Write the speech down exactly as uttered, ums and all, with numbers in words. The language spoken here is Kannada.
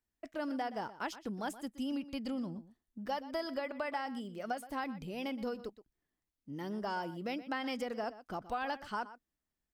ಕಾರ್ಯಕ್ರಮದಾಗ ಅಷ್ಟ್ ಮಸ್ತ್ ಥೀಮ್ ಇಟ್ಟಿದ್ರೂನು ಗದ್ದಲ್ ಗಡ್ಬಡಾಗಿ ವ್ಯವಸ್ಥಾ ಢೇಣೆದ್ಹೋಯ್ತು. ನಂಗ್ ಆ ಇವೆಂಟ್ ಮ್ಯಾನೇಜರ್‌ಗ ಕಪಾಳಕ್ ಹಾಕ್